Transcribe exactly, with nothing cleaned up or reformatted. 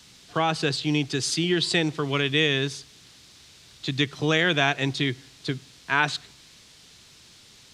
process, you need to see your sin for what it is, to declare that, and to, to ask